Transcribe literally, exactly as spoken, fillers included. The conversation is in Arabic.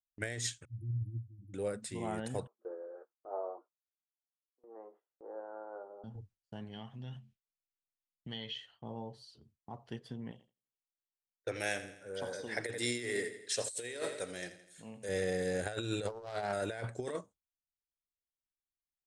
ماشي. دور دلوقتي عليا. تحط. اه. ماشي آه، ثانية واحدة. ماشي خلاص. حطيت في دماغي تمام. آه شخصية. الحاجة دي شخصية. تمام. مم. آه هل هو لاعب كورة؟